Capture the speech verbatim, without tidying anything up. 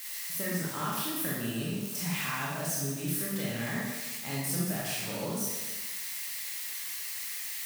If there's an option for me to have a smoothie for dinner and some vegetables,